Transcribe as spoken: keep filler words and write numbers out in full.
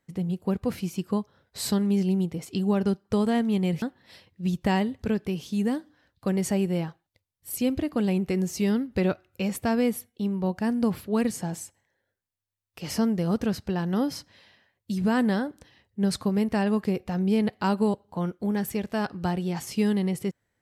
de mi cuerpo físico son mis límites y guardo toda mi energía vital protegida con esa idea. Siempre con la intención, pero esta vez invocando fuerzas que son de otros planos. Ivana nos comenta algo que también hago con una cierta variación en este